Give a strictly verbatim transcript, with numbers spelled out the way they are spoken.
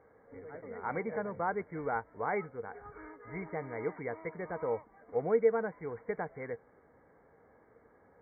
アメリカのバーベキューはワイルドだ。じいちゃんがよくやってくれたと思い出話をしてたせいです。